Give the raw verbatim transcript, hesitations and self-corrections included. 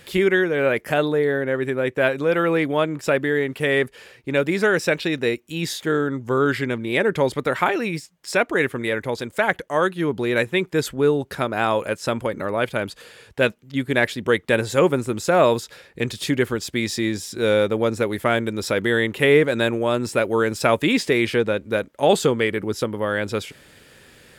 cuter, they're like cuddlier and everything like that. Literally one Siberian cave, you know, these are essentially the eastern version of Neanderthals, but they're highly separated from Neanderthals. In fact, arguably, and I think this will come out at some point in our lifetimes, that you can actually break Denisovans themselves into two different species, uh, the ones that we find in the Siberian cave and then ones that were in Southeast Asia that, that also mated with some of our ancestors.